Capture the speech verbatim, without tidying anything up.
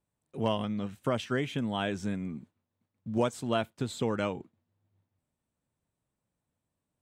Well, and the frustration lies in what's left to sort out.